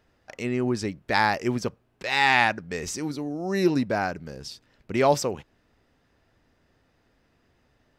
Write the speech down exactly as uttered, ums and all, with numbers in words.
and it was a bad, it was a bad miss. It was a really bad miss. But he also